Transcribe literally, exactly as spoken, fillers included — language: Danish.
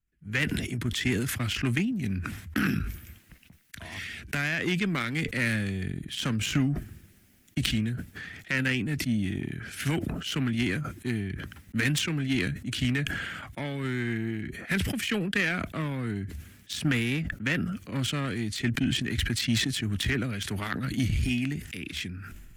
vand importeret fra Slovenien. Der er ikke mange af som Su i Kina. Han er en af de øh, få sommelierer, øh, vandsommelierer i Kina, og øh, hans profession det er at øh, smage vand og så øh, tilbyde sin ekspertise til hoteller og restauranter i hele Asien.